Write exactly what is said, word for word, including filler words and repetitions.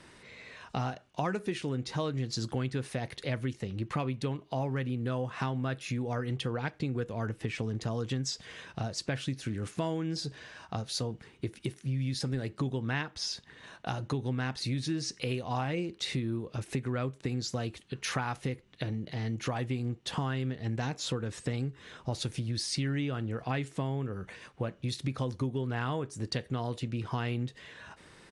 Uh, artificial intelligence is going to affect everything. You probably don't already know how much you are interacting with artificial intelligence, uh, especially through your phones. Uh, so if, if you use something like Google Maps, uh, Google Maps uses A I to uh, figure out things like traffic and, and driving time and that sort of thing. Also, if you use Siri on your iPhone, or what used to be called Google Now, it's the technology behind